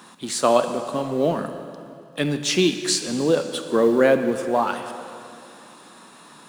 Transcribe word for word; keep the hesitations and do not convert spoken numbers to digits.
He saw it become warm, and the cheeks and lips grow red with life.